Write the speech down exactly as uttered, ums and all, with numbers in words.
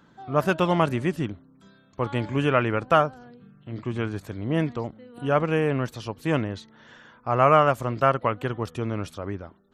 lo hace todo más difícil, porque incluye la libertad, incluye el discernimiento y abre nuestras opciones a la hora de afrontar cualquier cuestión de nuestra vida.